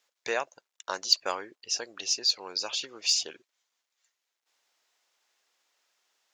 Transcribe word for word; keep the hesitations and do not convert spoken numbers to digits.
perdent un disparu et cinq blessés selon les archives officielles.